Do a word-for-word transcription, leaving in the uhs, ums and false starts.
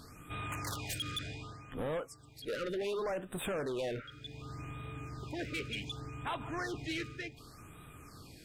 Well, let's, let's get out of the way of the light at the start again. How great do you think